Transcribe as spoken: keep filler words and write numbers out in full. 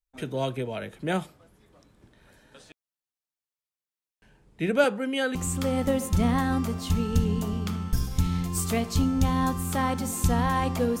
ဖြစ်သွားခဲ့ပါတယ်ခင်ဗျာဒီတစ်ပတ် Premier League slithers down the tree stretching out side to side goes